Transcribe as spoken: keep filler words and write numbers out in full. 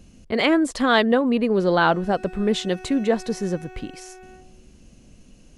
In Anne's time, no meeting was allowed without the permission of two justices of the peace.